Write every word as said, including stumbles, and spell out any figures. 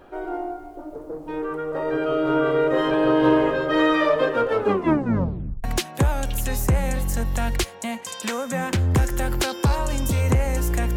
Бьется сердце так, не любя, как так пропал интерес, как